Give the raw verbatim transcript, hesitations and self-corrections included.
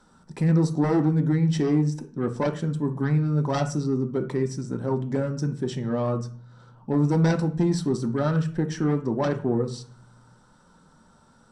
The candles glowed in the green shades. The reflections were green in the glasses of the bookcases that held guns and fishing rods. Over the mantelpiece was the brownish picture of the white horse.